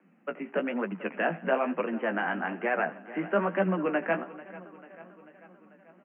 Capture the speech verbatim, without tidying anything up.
sistem yang lebih cerdas dalam perencanaan anggaran. Sistem akan menggunakan